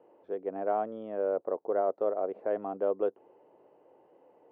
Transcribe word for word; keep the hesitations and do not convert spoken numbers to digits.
že generální prokurátor Avichaj Mandelblit